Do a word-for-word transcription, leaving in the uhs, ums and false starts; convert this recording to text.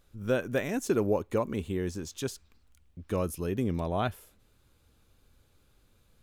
The the answer to what got me here is it's just God's leading in my life.